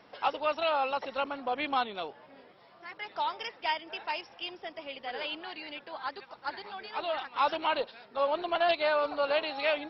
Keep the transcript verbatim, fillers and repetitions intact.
ಅದಕ್ಕೋಸ್ಕರ ಎಲ್ಲ ಸಿದ್ದರಾಮಯ್ಯ ಅಭಿಮಾನಿ ನಾವು. ಕಾಂಗ್ರೆಸ್ ಗ್ಯಾರಂಟಿ ಫೈವ್ ಸ್ಕೀಮ್ಸ್ ಅಂತ ಹೇಳಿದಾರಲ್ಲ, ಇನ್ನೂರು ಯೂನಿಟ್ ಅದು ಅದನ್ನ ನೋಡಿ ಅದು ಮಾಡಿ ಒಂದು ಮನೆಗೆ ಒಂದು ಲೇಡೀಸ್ಗೆ